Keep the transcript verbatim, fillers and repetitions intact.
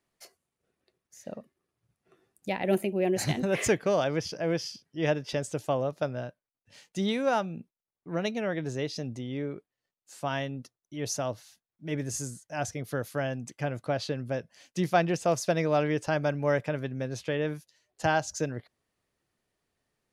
So yeah, I don't think we understand. That's so cool. I wish I wish you had a chance to follow up on that. Do you um running an organization, do you find yourself, maybe this is asking for a friend kind of question, but do you find yourself spending a lot of your time on more kind of administrative tasks and